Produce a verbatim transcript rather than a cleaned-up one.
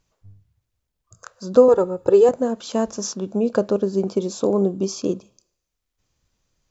Здорово, приятно общаться с людьми, которые заинтересованы в беседе.